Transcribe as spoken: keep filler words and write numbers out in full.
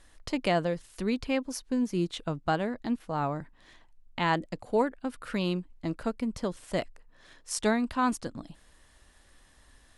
together three tablespoons each of butter and flour. Add a quart of cream and cook until thick, stirring constantly.